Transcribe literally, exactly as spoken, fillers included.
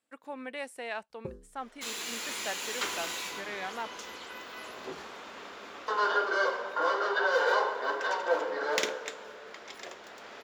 Hur kommer det sig att de samtidigt inte stärker upp den gröna?